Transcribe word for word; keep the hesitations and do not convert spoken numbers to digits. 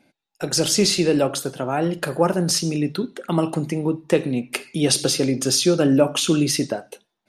Exercici de llocs de treball que guarden similitud amb el contingut tècnic i especialització del lloc sol·licitat.